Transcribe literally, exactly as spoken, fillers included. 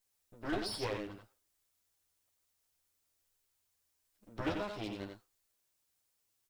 bleu ciel, bleu marine.